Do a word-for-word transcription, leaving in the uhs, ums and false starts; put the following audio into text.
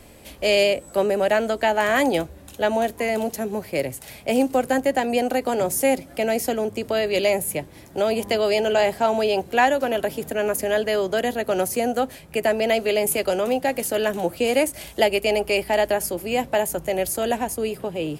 eh, conmemorando cada año la muerte de muchas mujeres. Es importante también reconocer que no hay solo un tipo de violencia, ¿no? Y este gobierno lo ha dejado muy en claro con el Registro Nacional de Deudores, reconociendo que también hay violencia económica, que son las mujeres las que tienen que dejar atrás sus vidas para sostener solas a sus hijos e hijas.